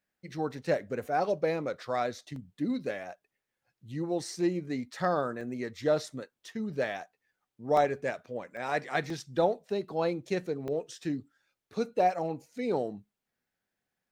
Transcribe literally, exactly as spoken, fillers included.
Georgia Tech. But if Alabama tries to do that, you will see the turn and the adjustment to that right at that point. Now, I, I just don't think Lane Kiffin wants to put that on film